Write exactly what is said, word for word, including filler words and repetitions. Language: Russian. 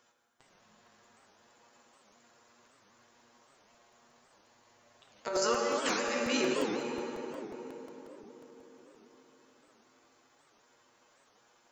Позвони Хабибу.